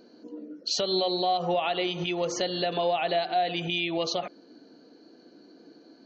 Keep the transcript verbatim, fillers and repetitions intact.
صلى الله عليه وسلم وعلى آله وصحبه